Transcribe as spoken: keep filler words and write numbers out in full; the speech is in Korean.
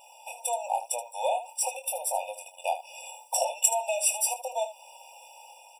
행정 안전부의 세대편에서 알려드립니다. 건조한 날씨로 산불과